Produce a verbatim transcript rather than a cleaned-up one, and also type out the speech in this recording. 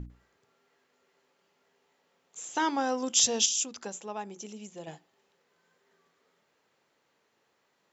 самая лучшая шутка словами телевизора